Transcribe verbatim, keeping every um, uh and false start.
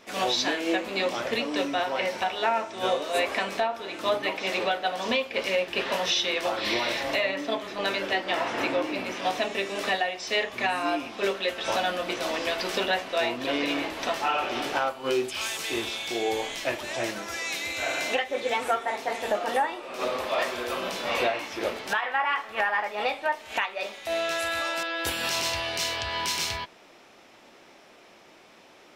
conoscenza, quindi ho scritto e, par e parlato e cantato di cose che riguardavano me e che, che conoscevo. Eh, sono profondamente agnostico, quindi sono sempre comunque alla ricerca di quello che le persone hanno bisogno, tutto il resto è intrattenimento. Average is for entertainment. Grazie Giuliano per essere stato con noi. Grazie. Barbara, viva la Radio Network, Cagliari.